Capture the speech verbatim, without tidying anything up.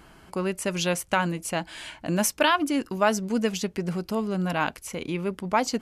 Коли це вже станеться насправді, у вас буде вже підготовлена реакція. І ви побачите,